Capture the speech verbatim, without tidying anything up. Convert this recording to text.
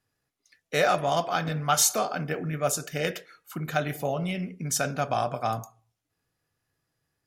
Er erwarb einen Master an der Universität von Kalifornien in Santa Barbara.